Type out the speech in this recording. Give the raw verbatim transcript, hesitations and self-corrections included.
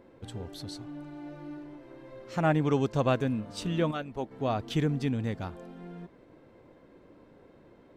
주옵소서. 하나님으로부터 받은 신령한 복과 기름진 은혜가